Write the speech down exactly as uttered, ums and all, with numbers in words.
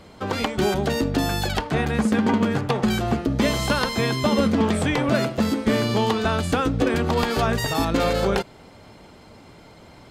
Amigo, en ese momento piensa que todo es posible, que con la sangre nueva está la fuerza.